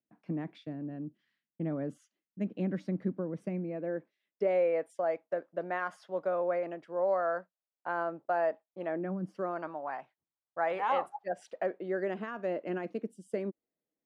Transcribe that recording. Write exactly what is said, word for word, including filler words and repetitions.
connection. And, you know, as I think Anderson Cooper was saying the other day, it's like the, the masks will go away in a drawer, um, but, you know, no one's throwing them away, right? No. It's just, uh, you're going to have it. And I think it's the same